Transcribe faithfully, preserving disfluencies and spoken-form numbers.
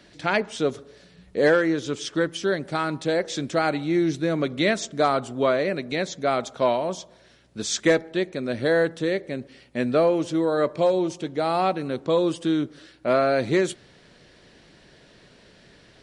types of areas of Scripture and context and try to use them against God's way and against God's cause. The skeptic and the heretic and, and those who are opposed to God and opposed to uh, His